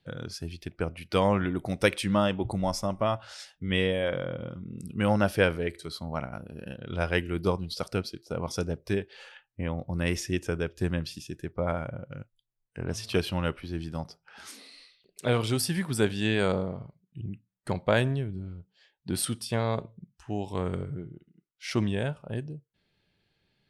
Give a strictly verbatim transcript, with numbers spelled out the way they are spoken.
Euh, ça évitait de perdre du temps. Le, le contact humain est beaucoup moins sympa, mais, euh, mais on a fait avec. De toute façon, voilà, la règle d'or d'une startup, c'est de savoir s'adapter. Et on, on a essayé de s'adapter, même si ce n'était pas euh, la situation la plus évidente. Alors, j'ai aussi vu que vous aviez euh, une campagne de, de soutien pour euh, Chaumière Aide.